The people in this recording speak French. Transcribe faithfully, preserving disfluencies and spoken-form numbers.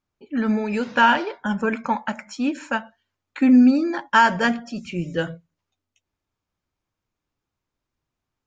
Le mont Yōtai, un volcan actif, culmine à d'altitude.